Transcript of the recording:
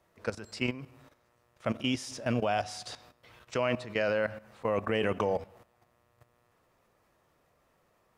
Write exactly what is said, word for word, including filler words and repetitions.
because the team from East and West joined together for a greater goal.